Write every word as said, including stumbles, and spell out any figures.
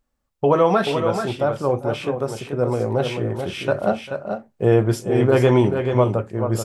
هو لو ماشي بس، انت عارف لو اتمشيت بس كده ماشي في الشقه، آه، بس يبقى جميل برضك.